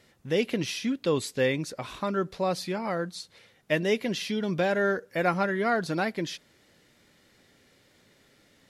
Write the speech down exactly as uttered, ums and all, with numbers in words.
they can shoot those things one hundred plus yards, and they can shoot them better at one hundred yards than I can shoot.